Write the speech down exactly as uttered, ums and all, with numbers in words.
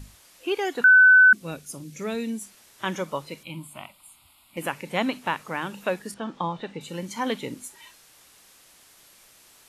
Guido de works on drones and robotic insects. His academic background focused on artificial intelligence,